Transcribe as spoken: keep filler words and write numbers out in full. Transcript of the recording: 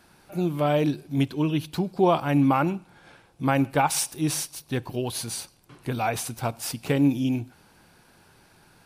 weil mit Ulrich Tukur ein Mann mein Gast ist, der Großes geleistet hat. Sie kennen ihn